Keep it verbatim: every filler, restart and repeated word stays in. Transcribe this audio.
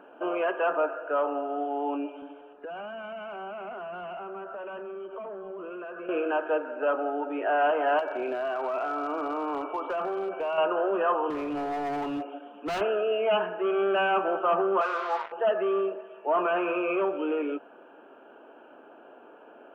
يتفكرون ساء مثلا القوم الذين كذبوا بآياتنا وأنفسهم كانوا يظلمون من يهد الله فهو المهتدي ومن يضلل